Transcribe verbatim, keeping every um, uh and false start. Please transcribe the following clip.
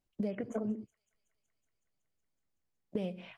네, 그쵸. 네.